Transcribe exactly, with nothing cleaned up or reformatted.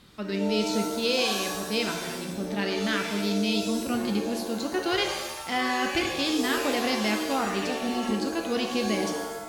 Invece che poteva incontrare il Napoli nei confronti di questo giocatore, eh, perché il Napoli avrebbe accordi già con altri giocatori che beh,